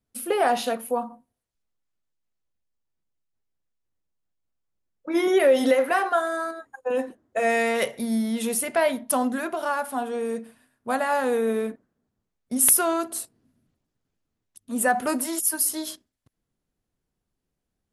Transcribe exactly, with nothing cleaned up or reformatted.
gonfler à chaque fois. Oui, euh, il lève la main, euh, euh, il, je sais pas, il tend le bras, enfin, je, voilà, euh, ils sautent, ils applaudissent aussi.